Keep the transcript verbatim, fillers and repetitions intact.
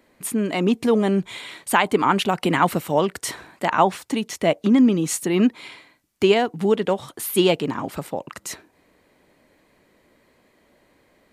Ermittlungen seit dem Anschlag genau verfolgt. Der Auftritt der Innenministerin, der wurde doch sehr genau verfolgt.